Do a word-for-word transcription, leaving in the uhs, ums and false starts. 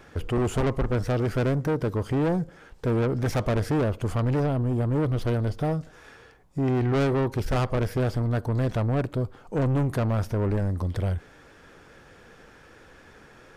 Pues tú solo por pensar diferente te cogías, te desaparecías, tu familia y amigos no sabían dónde estaban, y luego quizás aparecías en una cuneta muerto o nunca más te volvían a encontrar.